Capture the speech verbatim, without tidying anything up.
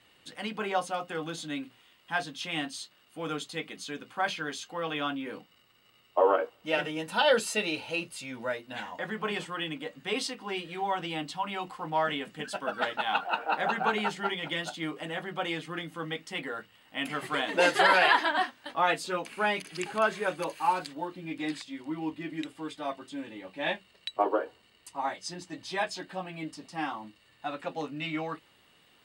Anybody else out there listening has a chance for those tickets, so the pressure is squarely on you. All right. Yeah, the entire city hates you right now. Everybody is rooting to get... Basically, you are the Antonio Cromartie of Pittsburgh right now. Everybody is rooting against you, and everybody is rooting for Mick Tigger and her friends. That's right. All right, so, Frank, because you have the odds working against you, we will give you the first opportunity, okay? All right. All right, since the Jets are coming into town, I have a couple of New York